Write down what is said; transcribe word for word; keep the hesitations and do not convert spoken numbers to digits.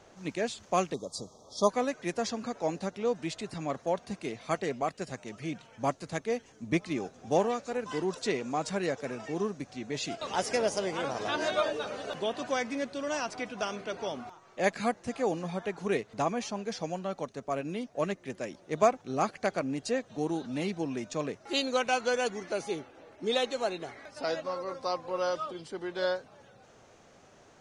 নিকেশ পাল্টে গেছে। সকালে ক্রেতা সংখ্যা কম থাকলেও বৃষ্টি থামার পর থেকে হাটে বাড়তে থাকে ভিড়, বাড়তে থাকে বিক্রিও। বড় আকারের গরুর চেয়ে মাঝারি আকারের গরুর বিক্রি বেশি। আজকে বেচা বিক্রি ভালো, গত কয়েকদিনের তুলনায় আজকে একটু দামটা কম। এক হাট থেকে অন্য হাটে ঘুরে দামের সঙ্গে সমন্বয় করতে পারেননি অনেক ক্রেতাই। এবার লাখ টাকার নিচে গরু নেই বললেই চলে। তিন ঘন্টা ধরে ঘুরতেছি, মিলাইতে পারি না। তারপরে তিনশো বিটে